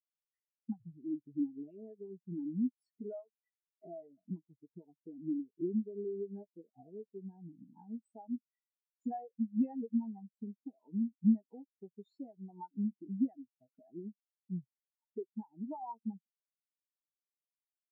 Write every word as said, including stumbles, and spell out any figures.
Man kan få ont i sina leder, sina muskler. Eh, man kan få torra stämning i underlivet och ögonen och näsan. Så det är väldigt många symptom. Men också så känner man inte igen sig själv. Mm. Det kan vara att man